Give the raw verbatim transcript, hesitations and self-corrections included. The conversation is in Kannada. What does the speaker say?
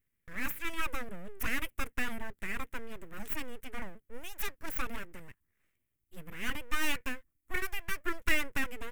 ಆಸ್ಟ್ರೇಲಿಯಾದವರು ಜಾರಿಗೆ ತರ್ತಾ ಇರೋ ತಾರತಮ್ಯದ ವಲಸೆ ನೀತಿಗಳು ನಿಜಕ್ಕೂ ಸರಿಯಾದ್ದಲ್ಲ. ಇದ್ರಾಡಿದ್ದ ಆಟ ಕುಳಿದಿದ್ದ ಕುಂತ ಅಂತಾಗಿದೆ.